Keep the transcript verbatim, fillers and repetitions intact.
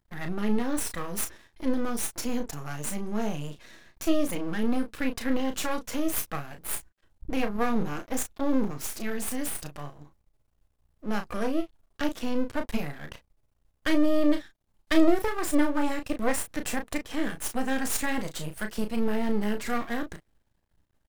and my nostrils in the most tantalizing way, teasing my new preternatural taste buds. The aroma is almost irresistible. Luckily, I came prepared. I mean, I knew there was no way I could risk the trip to Katz without a strategy for keeping my unnatural appetite.